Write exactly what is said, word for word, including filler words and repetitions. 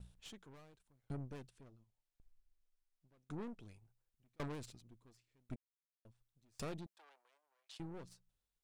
She cried for her bedfellow. But Gwynplaine, become restless because he had begun love, decided to remain where he was.